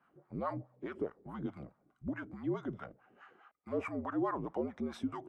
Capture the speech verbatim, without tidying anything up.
Нам это выгодно. Будет невыгодно нашему боливару дополнительный следок